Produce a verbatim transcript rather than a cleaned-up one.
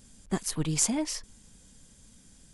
That's what he says.